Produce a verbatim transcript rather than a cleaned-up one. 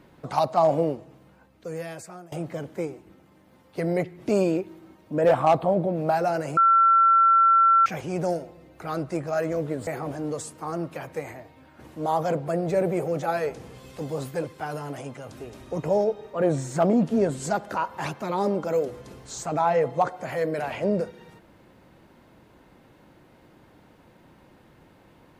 उठाता हूं तो ये ऐसा नहीं करते कि मिट्टी मेरे हाथों को मैला नहीं। शहीदों क्रांतिकारियों की जिसे हम हिंदुस्तान कहते हैं, माँ अगर बंजर भी हो जाए तो बुज़दिल पैदा नहीं करती। उठो और इस ज़मीं की इज्जत का एहतराम करो। सदाए वक्त है मेरा हिंद।